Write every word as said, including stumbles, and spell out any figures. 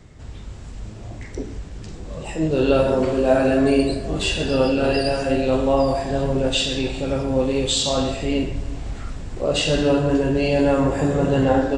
الحمد لله رب العالمين، وأشهد أن لا إله إلا الله وحده لا شريك له ولي الصالحين، وأشهد أن نبينا محمدا عبده